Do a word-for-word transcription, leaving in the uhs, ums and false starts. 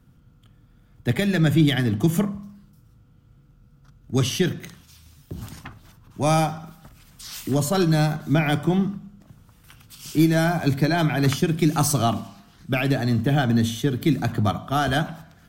تكلم فيه عن الكفر والشرك، ووصلنا معكم إلى الكلام على الشرك الأصغر بعد أن انتهى من الشرك الأكبر. قال